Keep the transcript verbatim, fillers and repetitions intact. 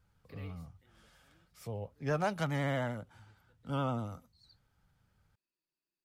うん、そういやなんかねうん